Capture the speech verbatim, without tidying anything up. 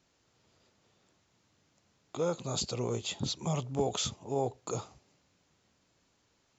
как настроить смарт бокс окко